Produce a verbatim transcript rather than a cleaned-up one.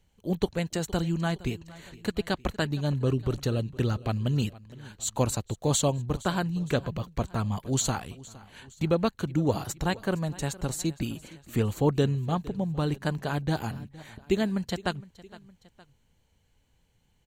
Untuk Manchester United, ketika pertandingan baru berjalan delapan menit, skor satu kosong bertahan hingga babak pertama usai. Di babak kedua, striker Manchester City, Phil Foden mampu membalikkan keadaan dengan mencetak